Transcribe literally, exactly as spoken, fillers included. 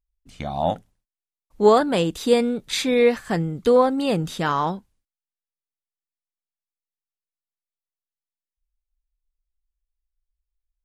条。我每天吃很多面条。